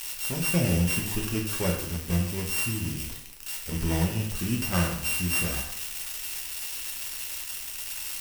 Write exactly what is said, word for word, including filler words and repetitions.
Sometimes she quickly collected a bundle of seaweed and blowing it three times, she said,